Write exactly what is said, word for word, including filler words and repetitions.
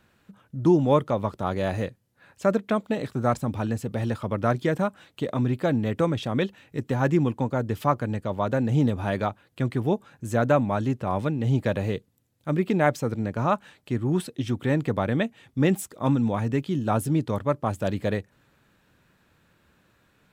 Do more का वक्त आ गया है। सदर ट्रंप ने इख्तिदार संभालने से पहले खबरदार किया था कि अमेरिका नेटो में शामिल इत्तेहादी मुल्कों का दिफा करने का वादा नहीं निभाएगा क्योंकि वो ज़्यादा माली ताआवन नहीं कर रहे। अमेरिकी नायब सदर ने कहा कि रूस यूक्रेन के बारे में मिन्स्क अमन मुआहदे की लाजमी तौर पर पासदारी करे।